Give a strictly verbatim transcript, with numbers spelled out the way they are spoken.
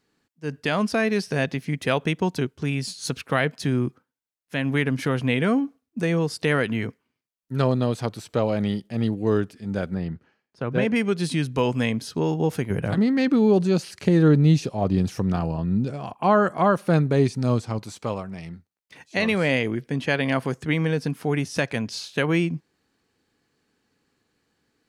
The downside is that if you tell people to please subscribe to Van Weirdum Shores NATO, they will stare at you. No one knows how to spell any any word in that name. So that, maybe we'll just use both names. We'll we'll figure it out. I mean, maybe we'll just cater a niche audience from now on. Our our fan base knows how to spell our name. So anyway, we've been chatting now for three minutes and forty seconds. Shall we?